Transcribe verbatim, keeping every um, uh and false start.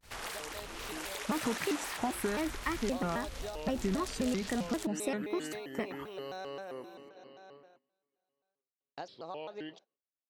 L'entreprise française Arkema a été mentionnée comme potentiel constructeur.